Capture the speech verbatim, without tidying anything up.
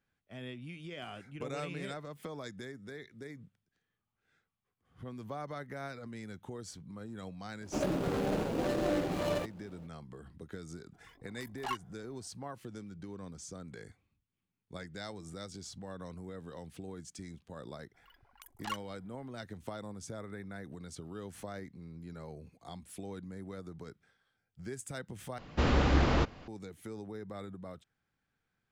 And it, you, yeah, you know. But I mean, hit, I, I felt like they, they, they, from the vibe I got. I mean, of course, my, you know, minus they did a number because it, and they did it. It was smart for them to do it on a Sunday. Like that was that's just smart on whoever on Floyd's team's part. Like, you know, I, normally I can fight on a Saturday night when it's a real fight, and you know I'm Floyd Mayweather. But this type of fight, people that feel the way about it about